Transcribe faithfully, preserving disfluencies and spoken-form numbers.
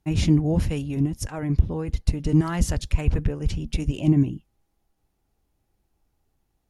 Information warfare units are employed to deny such capability to the enemy.